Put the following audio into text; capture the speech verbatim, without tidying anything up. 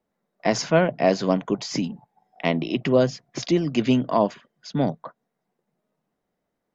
as far as one could see, and it was still giving off smoke.